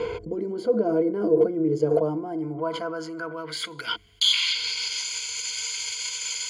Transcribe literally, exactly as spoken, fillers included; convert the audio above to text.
Buli musoga alina okwenyumiriza kw'amaanyi mu bwakyabazinga bwa Busoga.